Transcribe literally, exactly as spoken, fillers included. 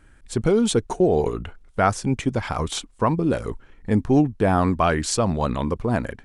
Suppose a cord fastened to the house from below and pulled down by someone on the planet.